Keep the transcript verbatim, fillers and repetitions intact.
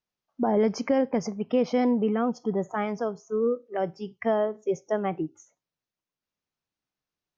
Biological classification belongs to the science of zoological systematics.